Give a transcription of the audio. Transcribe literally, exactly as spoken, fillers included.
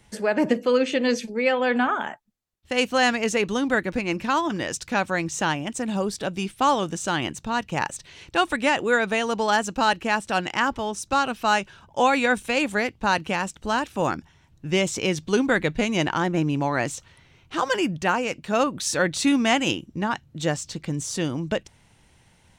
whether the pollution is real or not. Faith Lim is a Bloomberg opinion columnist covering science and host of the Follow the Science podcast. Don't forget, we're available as a podcast on Apple, Spotify, or your favorite podcast platform. This is Bloomberg Opinion. I'm Amy Morris. How many Diet Cokes are too many? Not just to consume, but